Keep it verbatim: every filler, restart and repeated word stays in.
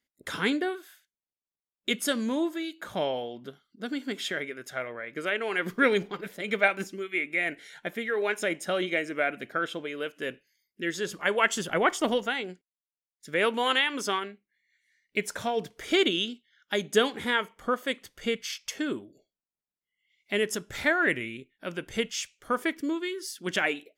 kind of. It's a movie called... Let me make sure I get the title right, because I don't ever really want to think about this movie again. I figure once I tell you guys about it, the curse will be lifted. There's this... I watched this... I watched the whole thing. It's available on Amazon. It's called Pity, I Don't Have Perfect Pitch two. And it's a parody of the Pitch Perfect movies, which I